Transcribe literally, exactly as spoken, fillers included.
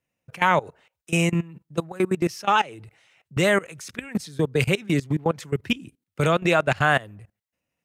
out in the way we decide their experiences or behaviors we want to repeat. But on the other hand,